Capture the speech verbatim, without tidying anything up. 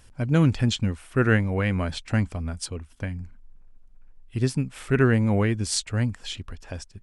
I've no intention of frittering away my strength on that sort of thing. It isn't frittering away the strength, she protested.